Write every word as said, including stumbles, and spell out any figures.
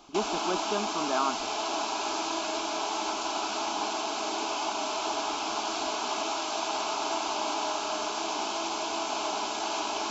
Just a question from the answer.